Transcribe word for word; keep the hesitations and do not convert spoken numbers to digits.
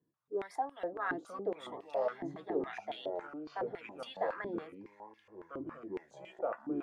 外甥女話知道船多係喺油麻地，但係唔知搭乜嘢。